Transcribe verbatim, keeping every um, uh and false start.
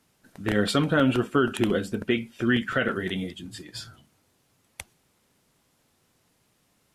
They are sometimes referred to as the Big Three credit rating agencies.